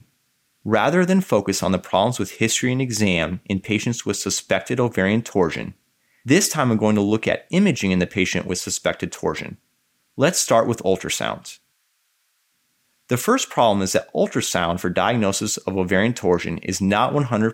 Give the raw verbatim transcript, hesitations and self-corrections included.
Rather than focus on the problems with history and exam in patients with suspected ovarian torsion, this time I'm going to look at imaging in the patient with suspected torsion. Let's start with ultrasound. The first problem is that ultrasound for diagnosis of ovarian torsion is not one hundred